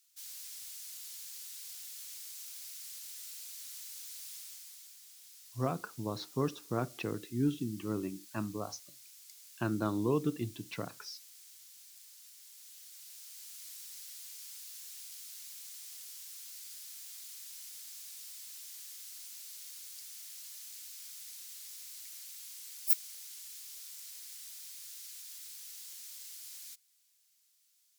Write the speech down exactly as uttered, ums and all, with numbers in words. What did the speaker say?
Rock was first fractured used in drilling and blasting, and then loaded into trucks.